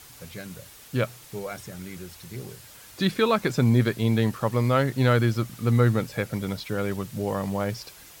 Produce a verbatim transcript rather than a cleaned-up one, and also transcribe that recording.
agenda yeah. for ASEAN leaders to deal with. Do you feel like it's a never-ending problem, though? You know, there's a, the movement's happened in Australia with war on waste.